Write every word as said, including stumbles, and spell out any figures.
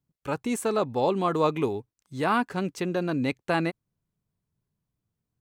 ಪ್ರತೀ ಸಲ ಬೌಲ್ ಮಾಡ್ವಾಗ್ಲೂ ಯಾಕ್ ಹಂಗ್ ಚೆಂಡನ್ನ ನೆಕ್ತಾನೆ?!